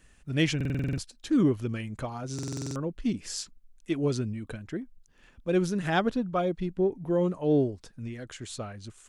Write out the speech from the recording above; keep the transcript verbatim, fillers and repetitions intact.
The nation experienced two of the main causes of internal peace. It was a new country, but it was inhabited by a people grown old in the exercise of